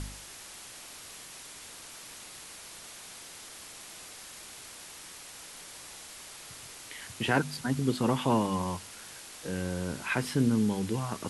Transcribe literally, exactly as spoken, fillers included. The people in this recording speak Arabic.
مش عارف اسماعيل بصراحة. آه، حاسس ان الموضوع